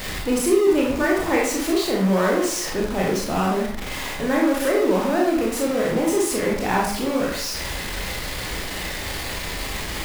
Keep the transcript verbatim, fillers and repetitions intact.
They seem to think we're quite sufficient, Horace, replied his father, and I'm afraid we'll hardly consider it necessary to ask yours.